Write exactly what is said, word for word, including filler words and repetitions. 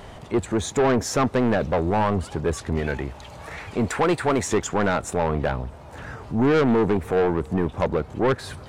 It's restoring something that belongs to this community. In twenty twenty-six, we're not slowing down. We're moving forward with new public works